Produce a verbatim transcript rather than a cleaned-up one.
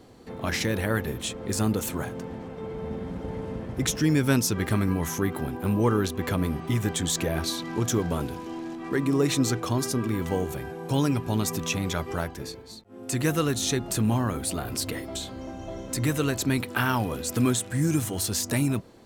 Our shared heritage is under threat. Extreme events are becoming more frequent, and water is becoming either too scarce or too abundant. Regulations are constantly evolving, calling upon us to change our practices. Together, let's shape tomorrow's landscapes. Together, let's make ours the most beautiful, sustainable.